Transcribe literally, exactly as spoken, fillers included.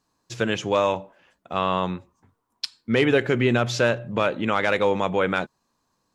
finished well. Um, maybe there could be an upset, but, you know, I got to go with my boy Matt